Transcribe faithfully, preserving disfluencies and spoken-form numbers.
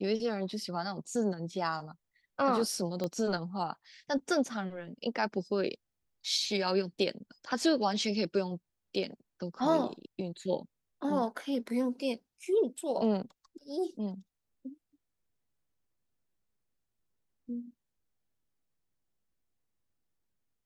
有一些人就喜欢那种智能家嘛，他就嗯什么都智能化，但正常人应该不会需要用电的，他就完全可以不用电都可哦以运作。嗯哦，可以不用电运作。嗯咦，嗯嗯